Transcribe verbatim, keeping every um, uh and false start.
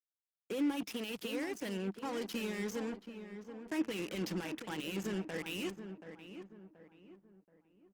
in my teenage years and college years and frankly into my twenties and thirties.